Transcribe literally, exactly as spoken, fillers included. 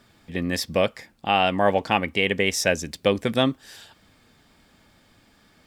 in this book. Uh, Marvel Comic Database says it's both of them.